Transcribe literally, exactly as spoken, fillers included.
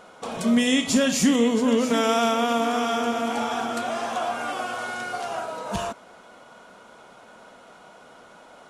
میکشونم.